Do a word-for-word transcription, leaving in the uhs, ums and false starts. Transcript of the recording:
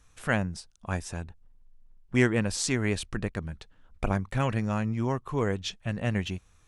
"Friends," I said, "we are in a serious predicament, but I'm counting on your courage and energy."